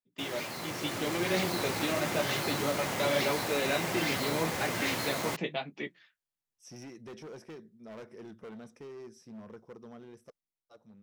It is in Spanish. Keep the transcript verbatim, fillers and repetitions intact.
Y si yo me viera en esa situación, honestamente, yo arrancaba el auto delante y me llevo a quien sea por delante. Sí, sí, de hecho, es que ahora el problema es que, si no recuerdo mal, él estaba como en